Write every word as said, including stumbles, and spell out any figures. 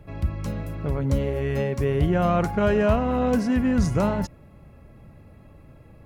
В небе яркая звезда